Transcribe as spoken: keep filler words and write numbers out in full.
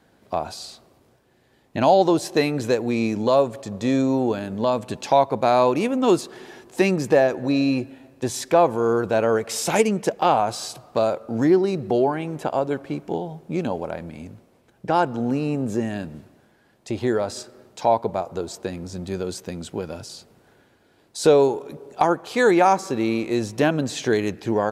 us. And all those things that we love to do and love to talk about, even those things that we discover that are exciting to us, but really boring to other people, you know what I mean. God leans in to hear us talk about those things and do those things with us. So our curiosity is demonstrated through our